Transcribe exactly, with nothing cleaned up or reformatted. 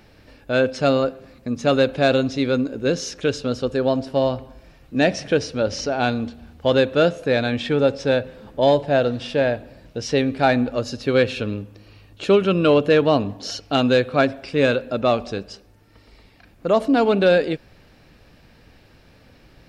uh, tell can tell their parents even this Christmas what they want for next Christmas and for their birthday, and I'm sure that uh, all parents share the same kind of situation. Children know what they want, and they're quite clear about it. But often I wonder if